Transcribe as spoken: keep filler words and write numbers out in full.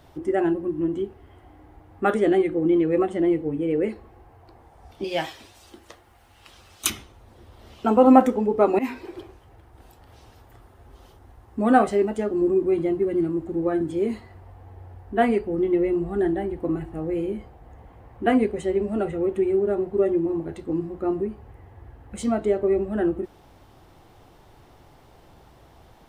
Utidanga nukundu nondi. Matuja nange ko unene we, matuja nange ko yere we. Iya. Nambaro matukumbu pamwe. Muona ushari mati yako murungu we njambi wani na mukuru wanje. Ndange ko unene we muhona ndange ko matha we. Ndange ko shari muhona usha wetu yeura mukuru wanyu mwa katiko muhukambwi. Ushimati yako we muhona nukuri.